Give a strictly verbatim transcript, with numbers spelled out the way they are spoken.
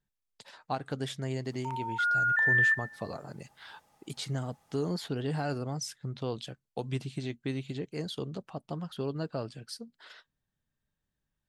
Arkadaşına yine dediğin gibi işte hani konuşmak falan, hani içine attığın sürece her zaman sıkıntı olacak. O birikecek birikecek, en sonunda patlamak zorunda kalacaksın.